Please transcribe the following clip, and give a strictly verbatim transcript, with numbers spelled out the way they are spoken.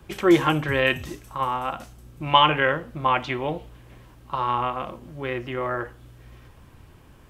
three hundred uh, monitor module uh, with your